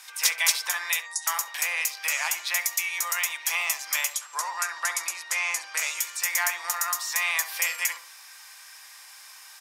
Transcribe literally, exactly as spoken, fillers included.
Tech ain't stunning it, on patch that. How you jacket D, you are in your pants match. Road running, bringing these bands back. You can take it how you want it, I'm saying fat. They done